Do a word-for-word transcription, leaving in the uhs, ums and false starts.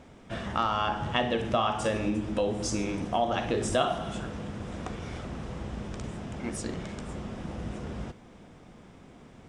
uh, had their thoughts and votes and all that good stuff. Let's see.